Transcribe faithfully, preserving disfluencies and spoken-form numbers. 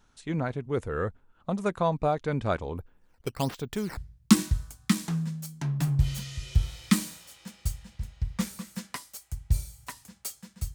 united with her under the compact entitled the Constitution.